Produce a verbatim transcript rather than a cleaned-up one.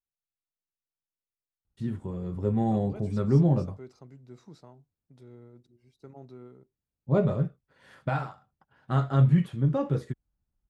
Vivre, heu, vraiment En vrai, tu sais que convenablement ça ça là-bas. peut être un but de fou ça, hein, de de justement de Ouais, bah, ouais. Bah, un un but, même pas parce que